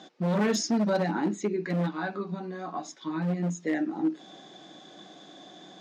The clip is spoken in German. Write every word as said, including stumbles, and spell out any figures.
Morrison war der einzige Generalgouverneur Australiens, der im Amt